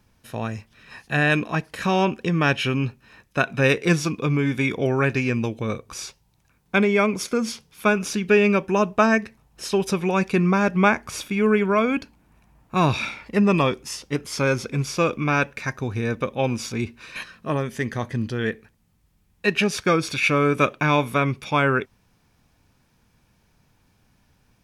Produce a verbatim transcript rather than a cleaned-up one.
And I can't imagine that there isn't a movie already in the works. Any youngsters fancy being a blood bag, sort of like in Mad Max Fury Road? Ah, oh, in the notes it says insert mad cackle here, but honestly, I don't think I can do it. It just goes to show that our vampiric